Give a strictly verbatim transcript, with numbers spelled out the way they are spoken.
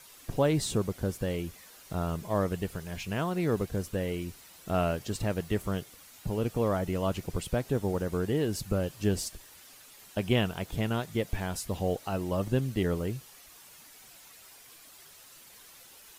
place, or because they um, are of a different nationality, or because they uh, just have a different political or ideological perspective, or whatever it is. But just, again, I cannot get past the whole I love them dearly.